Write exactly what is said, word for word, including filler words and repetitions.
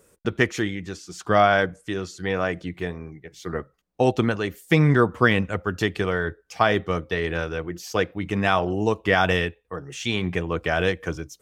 the picture you just described feels to me like you can sort of ultimately fingerprint a particular type of data that we just like, we can now look at it, or the machine can look at it because it's